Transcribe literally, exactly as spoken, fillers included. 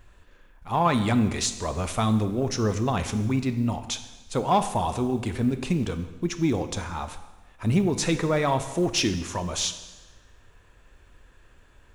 Our youngest brother found the water of life, and we did not. So our father will give him the kingdom which we ought to have, and he will take away our fortune from us.